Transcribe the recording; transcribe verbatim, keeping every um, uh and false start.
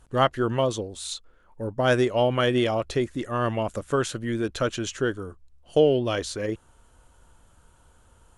Drop your muzzles, or by the Almighty I'll take the arm off the first of you that touches trigger. Hold, I say.